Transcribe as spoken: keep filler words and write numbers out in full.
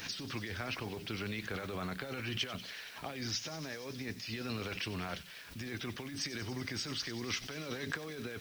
supruge haškog optuženika Radovana Karadžića, a iz stana je odnijet jedan računar. Direktor policije Republike Srpske Uroš Pena rekao je da je